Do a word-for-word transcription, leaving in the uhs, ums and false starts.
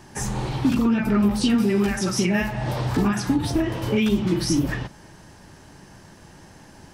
y con la promoción de una sociedad más justa e inclusiva.